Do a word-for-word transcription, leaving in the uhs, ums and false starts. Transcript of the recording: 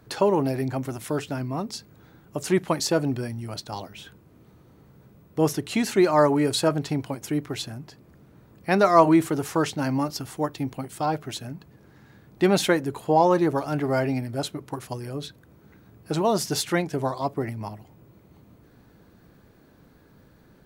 total net income for the first nine months of three point seven billion U S dollars. Both the Q three R O E of seventeen point three percent and the R O E for the first nine months of fourteen point five percent demonstrate the quality of our underwriting and investment portfolios, as well as the strength of our operating model.